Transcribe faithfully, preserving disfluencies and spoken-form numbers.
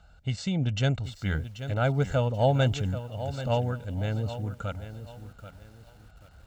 He seemed a gentle spirit, and I withheld all mention of the stalwart and manless woodcutter.